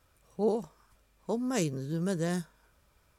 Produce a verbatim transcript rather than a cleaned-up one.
Hå, hva mener du med det?